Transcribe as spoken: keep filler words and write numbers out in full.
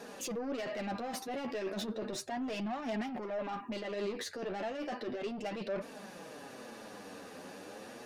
leidsid uurijad tema toast veretööl kasutatud Stanley noa ja mängulooma, millel oli üks kõrv ära lõigatud ja rind läbi torp.